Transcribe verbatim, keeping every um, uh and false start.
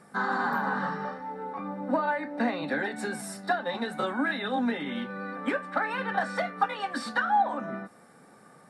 Why, Painter, it's as stunning as the real me. You've created a symphony in stone.